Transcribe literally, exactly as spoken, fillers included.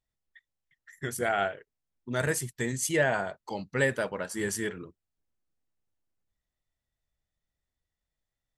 O sea, una resistencia completa, por así decirlo.